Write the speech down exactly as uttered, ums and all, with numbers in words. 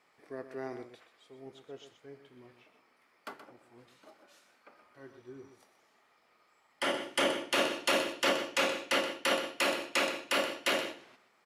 wrapped around it so it won't scratch the paint too much. Hopefully. Hard to do.